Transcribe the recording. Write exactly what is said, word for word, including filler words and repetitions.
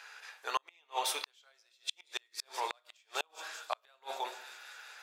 În o mie nouă sute șaizeci și cinci, de exemplu, la Chișinău, avea loc un